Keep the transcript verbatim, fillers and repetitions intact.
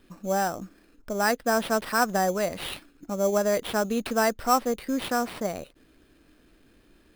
Well, belike thou shalt have thy wish, although whether it shall be to thy profit who shall say?